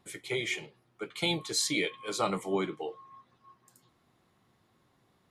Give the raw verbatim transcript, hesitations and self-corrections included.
but came to see it as unavoidable.